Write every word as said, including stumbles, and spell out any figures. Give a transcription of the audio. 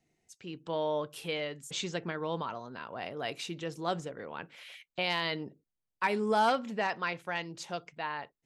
people, kids. She's like my role model in that way. Like she just loves everyone. And I loved that my friend took that